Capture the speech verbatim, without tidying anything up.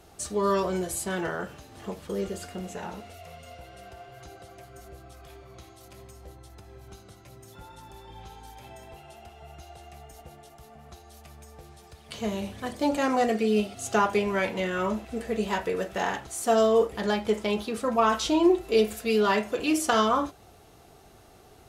swirl in the center. Hopefully this comes out. Okay, I think I'm going to be stopping right now. I'm pretty happy with that. So I'd like to thank you for watching. If you like what you saw,